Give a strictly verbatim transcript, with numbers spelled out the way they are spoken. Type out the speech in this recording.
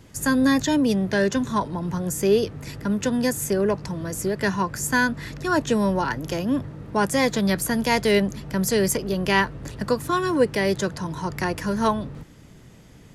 新呢將面對中學文憑試，咁中一、小六同埋小一嘅學生，因為轉換環境或者係進入新階段，咁需要適應嘅。局方呢會繼續同學界溝通。